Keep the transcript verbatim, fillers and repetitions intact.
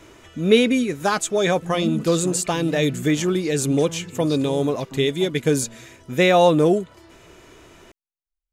Maybe that's why her Prime doesn't stand out visually as much from the normal Octavia, because they all know